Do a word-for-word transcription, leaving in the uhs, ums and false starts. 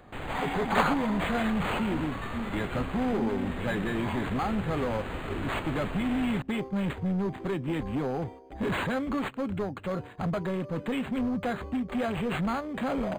כתבו אמצעים סירי, יקקו, zmanjkalo, ste ga pili petnajst minut pred jedjo. Sem gospod doktor, ampak ga je po treh minutah pitja že zmanjkalo.